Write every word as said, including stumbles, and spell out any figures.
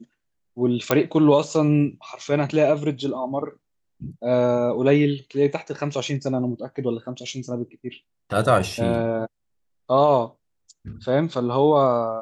والفريق كله اصلا حرفيا هتلاقي افريج الاعمار آه قليل، تلاقي تحت ال خمسة وعشرين سنه انا متاكد، ولا خمسة وعشرين سنه بالكثير. تلاتة وعشرين. اه. آه، فاهم. فاللي هو